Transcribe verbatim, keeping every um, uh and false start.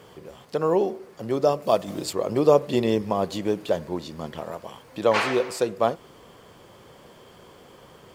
ကျွန်တော်တို့အမျိုးသားပါတီပဲဆိုတော့အမျိုးသားပြည်နယ်မှာကြီးပဲပြိုင်ဖို့ရည်မှန်းထားတာပါပြည်တော်စုရဲ့အစိတ်ပိုင်း